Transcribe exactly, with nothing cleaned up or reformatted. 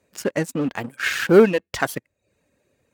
zu essen und eine schöne Tasse